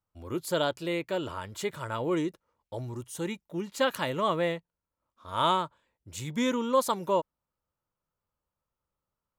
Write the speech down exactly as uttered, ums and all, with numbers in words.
अमृतसरांतले एका ल्हानशे खाणावळींत अमृतसरी कुल्चा खायलो हांवें. हा, जीबेर उरलो सामको.